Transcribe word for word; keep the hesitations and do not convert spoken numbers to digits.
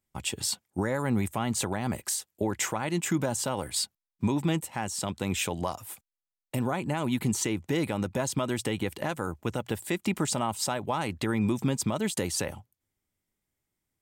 watches, rare and refined ceramics, or tried and true bestsellers, Movement has something she'll love. And right now you can save big on the best Mother's Day gift ever with up to fifty percent off site-wide during Movement's Mother's Day sale.